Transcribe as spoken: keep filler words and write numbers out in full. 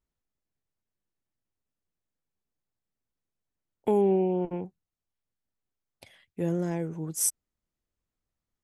嗯，原来如此。